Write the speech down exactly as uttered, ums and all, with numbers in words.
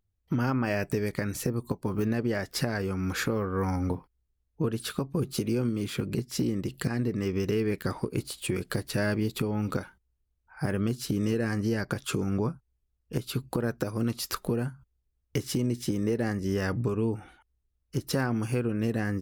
Maama yatebekanisa ebikopo bina bya chai omu mushororongo. Buri kikopo kiri omu maisho g'ekindi kandi nibirebekaho ekicweka kyabyo kyonka. Harimu ekiine erangi ya kacungwa, ekikukurataho nikitukura, ekindi kiine erangi ya bururu, ekyaha muheru n'erangi